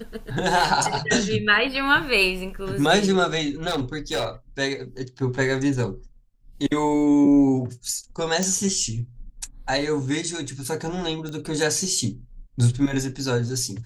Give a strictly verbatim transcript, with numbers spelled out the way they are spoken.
Eu já vi mais de uma vez, Mais de inclusive. uma vez. Não, porque, ó, pega, é, tipo, pega a visão. Eu começo a assistir. Aí eu vejo, tipo, só que eu não lembro do que eu já assisti. Dos primeiros episódios, assim.